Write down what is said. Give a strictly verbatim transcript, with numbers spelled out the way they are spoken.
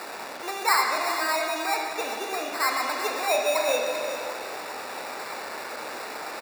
มึงด่าเจตนาในเมื่อสิ่งที่มึงทำมันผิดเลยเลย